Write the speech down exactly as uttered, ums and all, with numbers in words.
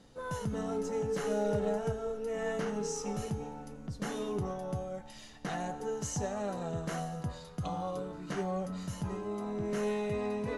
Mountains bow down and the seas will roar at the sound of your name.